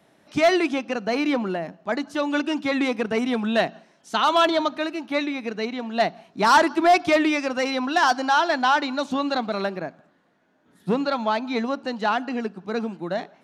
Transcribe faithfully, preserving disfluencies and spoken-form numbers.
கேள்வி கேட்கிற தைரியம் இல்லை, படித்தவங்களுக்கும் கேள்வி கேட்கிற தைரியம் இல்லை, சாமானிய மக்களுக்கும் கேள்வி கேட்கிற தைரியம் இல்லை, யாருக்குமே கேள்வி கேட்கிற தைரியம் இல்லை. அதனால நாடு இன்னும் சுதந்திரம் பெறலைங்கிறார். சுதந்திரம் வாங்கி எழுபத்தஞ்சு ஆண்டுகளுக்கு பிறகும் கூட